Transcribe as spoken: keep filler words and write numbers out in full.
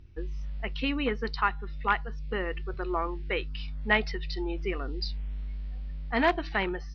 A kiwi is a type of flightless bird with a long beak, native to New Zealand. Another famous